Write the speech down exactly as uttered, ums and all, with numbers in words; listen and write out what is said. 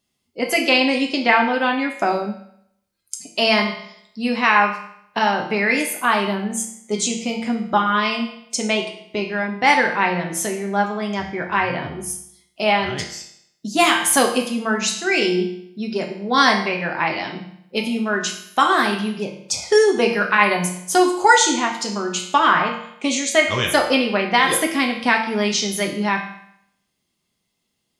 It's a game that you can download on your phone, and you have uh, various items that you can combine to make bigger and better items. So you're leveling up your items. And nice. Yeah, so if you merge three, you get one bigger item. If you merge five, you get two bigger items. So of course you have to merge five because you're saying, oh, yeah. So anyway, that's yeah. the kind of calculations that you have.